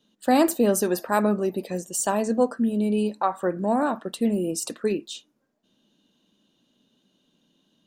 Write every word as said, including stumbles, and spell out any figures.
France feels it was probably because the sizable community offered more opportunities to preach.